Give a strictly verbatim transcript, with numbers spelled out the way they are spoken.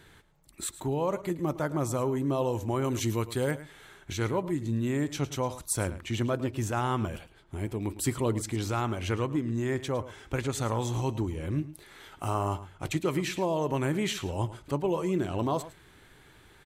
Skôr, keď ma tak ma zaujímalo v mojom živote, že robiť niečo, čo chcem. Čiže mať nejaký zámer. Je to psychologický zámer, že robím niečo, prečo sa rozhodujem. A, a či to vyšlo, alebo nevyšlo, to bolo iné. Ale mal...